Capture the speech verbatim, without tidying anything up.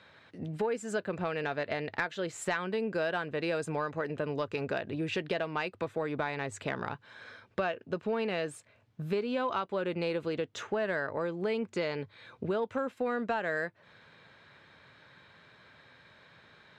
Voice is a component of it, and actually sounding good on video is more important than looking good. You should get a mic before you buy a nice camera. But the point is, video uploaded natively to Twitter or LinkedIn will perform better